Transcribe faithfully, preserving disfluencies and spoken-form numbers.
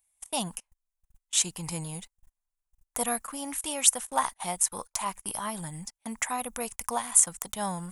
think," she continued, "that our queen fears the Flatheads will attack the island and try to break the glass of the dome.